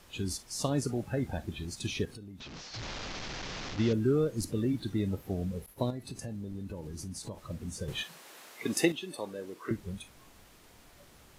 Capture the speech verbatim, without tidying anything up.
such as sizable pay packages to shift allegiance. The allure is believed to be in the form of five to ten million dollars in stock compensation, contingent on their recruitment